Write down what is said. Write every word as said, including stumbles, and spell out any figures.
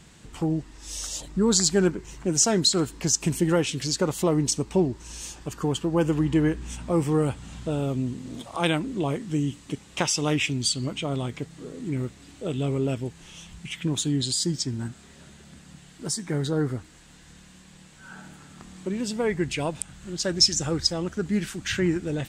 pool. Yours is going to be you know, the same sort of configuration because it's got to flow into the pool, of course, but whether we do it over a um, I don't like the, the castellations so much. I like a, you know a, a lower level, which you can also use as seating then as it goes over. But he does a very good job. I would say this is the hotel. Look at the beautiful tree that they left